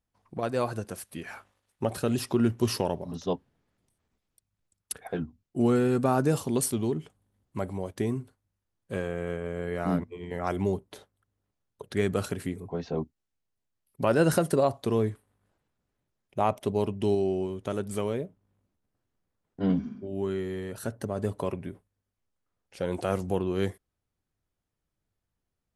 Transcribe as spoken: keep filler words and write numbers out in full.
وبعدها واحدة تفتيح. ما تخليش كل البوش ورا بعض. بالظبط. حلو. وبعدها خلصت دول مجموعتين. آه امم. يعني على الموت، كنت جايب اخر فيهم. كويس أوي. بعدها دخلت بقى على التراي، لعبت برضو ثلاث زوايا. امم. وخدت بعدها كارديو، عشان انت عارف برضو ايه،